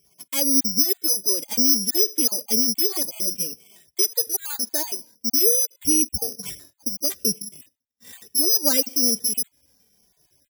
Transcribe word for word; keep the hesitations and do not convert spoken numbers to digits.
and you do feel good, and you do feel, and you do have energy. This is what I'm saying. You people, wait. You're waiting until you